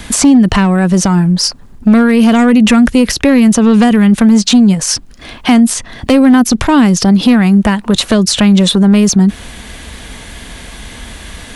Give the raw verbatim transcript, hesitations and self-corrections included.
seen the power of his arms. Murray had already drunk the experience of a veteran from his genius. Hence, they were not surprised on hearing that which filled strangers with amazement.